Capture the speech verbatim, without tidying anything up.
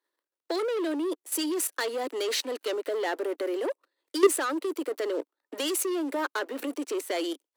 పూణేలోని CSIR national chemical లాబొరేటరీలో ఈ సాంకేతికతను దేశీయంగా అభివృద్ధి చేశాయి.